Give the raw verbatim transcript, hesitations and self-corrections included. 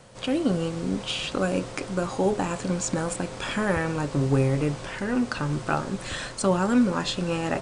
strange. Like the whole bathroom smells like perm. Like where did perm come from? So while I'm washing it, I